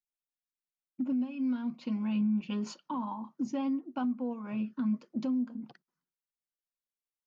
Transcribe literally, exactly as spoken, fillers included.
The main mountain ranges are Zen, Bambore and Dungan.